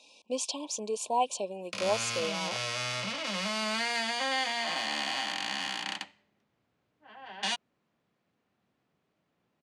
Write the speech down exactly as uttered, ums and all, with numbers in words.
Miss Thompson dislikes having the girls stay out.